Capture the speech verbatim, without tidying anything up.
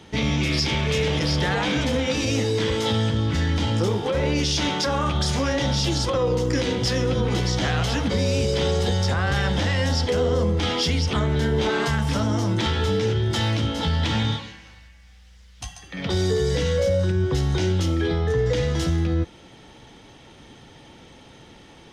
It's down to me, the way she talks when she's spoken to. It's down to me, the time has come, she's under my thumb.